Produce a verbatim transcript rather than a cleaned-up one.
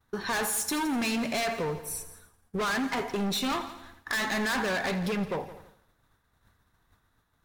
has two main airports, one at Incheon and another at Gimpo.